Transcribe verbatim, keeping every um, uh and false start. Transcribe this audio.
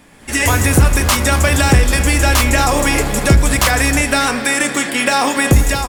ਪੰਜ ਸੱਤ ਚੀਜ਼ਾਂ ਪਹਿਲਾਂ ਐਲ ਵੀ ਦਾ ਲੀੜਾ ਹੋਵੇ, ਦੂਜਾ ਕੁਝ ਕਰੇ ਨਹੀਂ ਤਾਂ ਅੰਦਰ ਕੋਈ ਕੀੜਾ ਹੋਵੇ।